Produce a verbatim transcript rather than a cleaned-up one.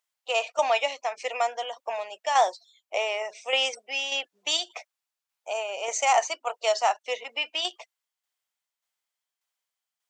que es como ellos están firmando los comunicados. Eh, Frisbee Big, eh, ese así, porque, o sea, Frisbee Big